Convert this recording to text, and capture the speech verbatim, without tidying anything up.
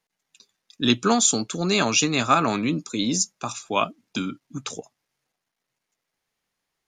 Les plans sont tournés en général en une prise, parfois deux ou trois.